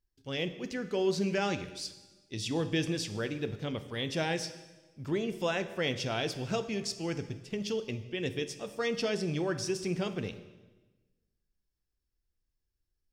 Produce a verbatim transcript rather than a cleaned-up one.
plan with your goals and values. Is your business ready to become a franchise? Green Flag Franchise will help you explore the potential and benefits of franchising your existing company.